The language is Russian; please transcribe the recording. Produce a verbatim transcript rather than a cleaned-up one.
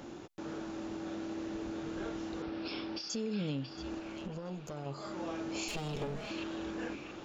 сильный валдах фильм